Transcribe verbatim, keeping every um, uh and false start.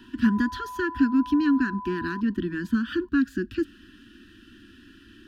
감자 첫 싹하고 김희영과 함께 라디오 들으면서 한 박스 캐